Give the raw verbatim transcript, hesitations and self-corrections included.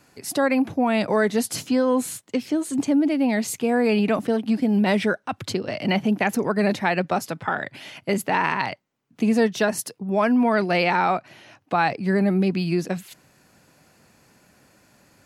starting point, or it just feels it feels intimidating or scary, and you don't feel like you can measure up to it. And I think that's what we're going to try to bust apart, is that these are just one more layout, but you're going to maybe use a